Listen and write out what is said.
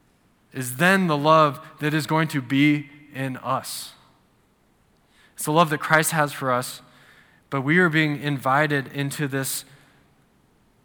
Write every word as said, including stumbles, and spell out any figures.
is then the love that is going to be in us. It's the love that Christ has for us, but we are being invited into this